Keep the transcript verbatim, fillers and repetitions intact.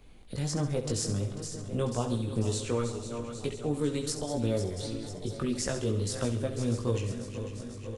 It has no head to smite, no body you can destroy. It overleaps all barriers. It breaks out in despite of every enclosure.